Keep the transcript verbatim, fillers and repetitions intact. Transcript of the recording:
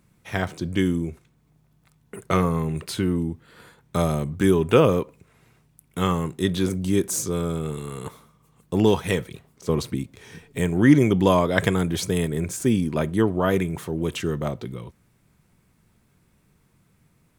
have to do um, to uh, build up, um, it just gets uh, a little heavy, so to speak. And reading the blog, I can understand and see like you're writing for what you're about to go.